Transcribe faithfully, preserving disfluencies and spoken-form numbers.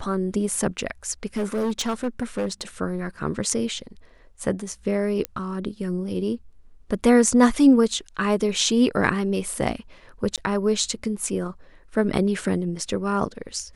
upon these subjects, because Lady Chelford prefers deferring our conversation," said this very odd young lady. "But there is nothing which either she or I may say, which I wish to conceal from any friend of Mister Wilder's."